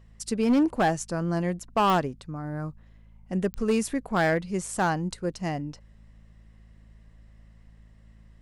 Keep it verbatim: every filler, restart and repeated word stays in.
to be an inquest on Leonard's body tomorrow, and the police required his son to attend.